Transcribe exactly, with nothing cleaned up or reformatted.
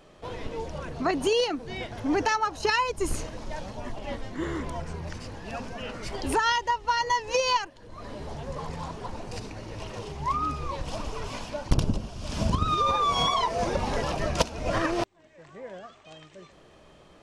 Вадим, вы там общаетесь? Зая, давай наверх!